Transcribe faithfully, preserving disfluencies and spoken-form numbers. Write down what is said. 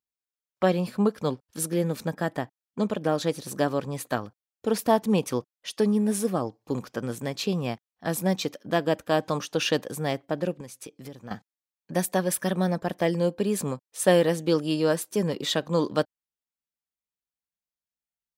Парень хмыкнул, взглянув на кота, но продолжать разговор не стал. Просто отметил, что не называл пункта назначения, а значит, догадка о том, что Шет знает подробности, верна. Достав из кармана портальную призму, Сай разбил ее о стену и шагнул в